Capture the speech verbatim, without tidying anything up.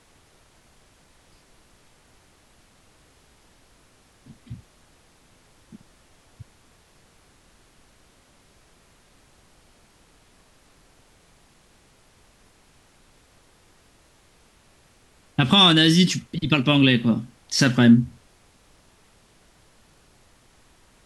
Après, en Asie, tu... ils parlent pas anglais, quoi. C'est ça le problème.